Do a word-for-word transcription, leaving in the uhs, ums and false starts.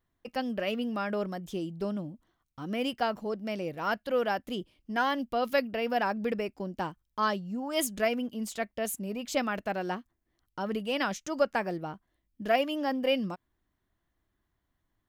ಏಕಂಗ್ driving ಮಾಡೋರ್ ಮಧ್ಯೆ ಇದ್ದೋನು ಅಮೆರಿಕಾಗ್ ಹೋದ್ಮೇಲೆ ರಾತ್ರೋರಾತ್ರಿ ನಾನ್ ಪರ್ಫೆಕ್ಟ್ ಡ್ರೈವರ್ ಆಗ್ಬಿಡ್ಬೇಕೂಂತ ಆ ಯು.ಎಸ್. ಡ್ರೈವಿಂಗ್ ಇನ್ಸ್‌ಟ್ರಕ್ಟರ್ಸ್ ನಿರೀಕ್ಷೆ ಮಾಡ್ತಾರಲ, ಅವ್ರಿಗೇನ್ ಅಷ್ಟೂ ಗೊತ್ತಾಗಲ್ವಾ? ಡ್ರೈವಿಂಗ್ ಅಂದ್ರೇನ್ ಮ